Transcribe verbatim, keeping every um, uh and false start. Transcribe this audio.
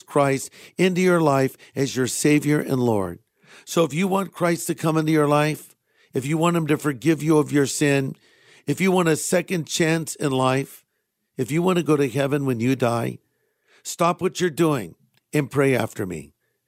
Christ into your life as your Savior and Lord. So if you want Christ to come into your life, if you want him to forgive you of your sin, if you want a second chance in life, if you want to go to heaven when you die, stop what you're doing and pray after me.